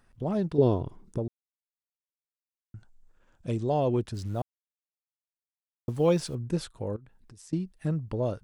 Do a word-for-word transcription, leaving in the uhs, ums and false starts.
Blind law, the a law which is not the voice of discord, deceit, and blood.